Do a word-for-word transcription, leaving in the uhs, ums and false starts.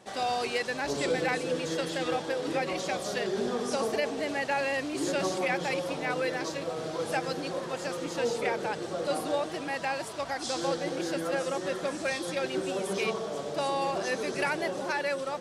To jedenaście medali Mistrzostw Europy U dwadzieścia trzy, to srebrny medal Mistrzostw Świata i finały naszych zawodników podczas Mistrzostw Świata, to złoty medal w skokach do wody Mistrzostw Europy w konkurencji olimpijskiej, to wygrane Puchary Europy.